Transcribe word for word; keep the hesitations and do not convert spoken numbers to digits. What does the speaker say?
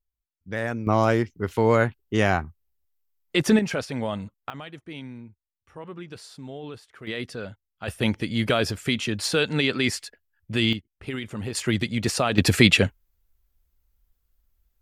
then, now, before? Yeah. It's an interesting one. I might have been probably the smallest creator, I think, that you guys have featured, certainly at least the period from history that you decided to feature.